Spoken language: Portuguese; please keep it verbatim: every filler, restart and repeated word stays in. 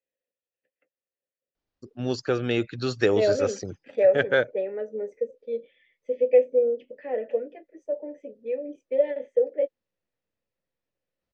Músicas meio que dos deuses, Realmente, assim. realmente, tem umas músicas que você fica assim, tipo: "Cara, como que a pessoa conseguiu inspiração pra"